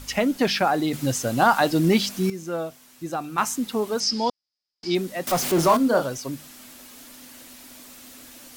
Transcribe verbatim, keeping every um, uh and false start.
authentische Erlebnisse, ne? Also nicht diese, dieser Massentourismus, eben etwas Besonderes. Und